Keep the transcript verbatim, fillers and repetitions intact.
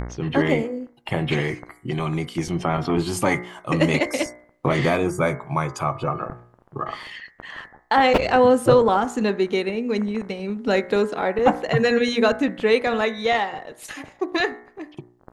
some Drake, Okay. Kendrick, you know, Nicki sometimes. So it's just like a mix. Like that is like my top genre, rock. I I was so lost in the beginning when you named like those artists, and then when you got to Drake, I'm like, yes.